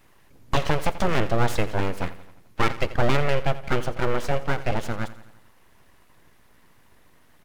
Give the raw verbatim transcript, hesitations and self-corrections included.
El concepto mantuvo su influencia, particularmente con su promoción por filósofos